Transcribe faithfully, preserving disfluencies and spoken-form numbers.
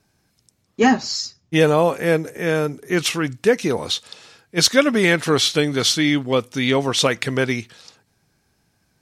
Yes. You know, and, and it's ridiculous. It's going to be interesting to see what the Oversight Committee